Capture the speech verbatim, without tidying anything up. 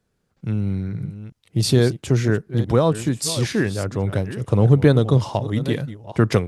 嗯，一些就是你不要去歧视人家这种感觉，可能会变得更好一点，就是整